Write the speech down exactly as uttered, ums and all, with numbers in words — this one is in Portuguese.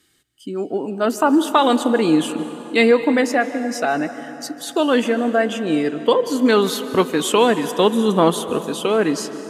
Que o, o, nós estávamos falando sobre isso. E aí eu comecei a pensar, né? Se psicologia não dá dinheiro, todos os meus professores, todos os nossos professores,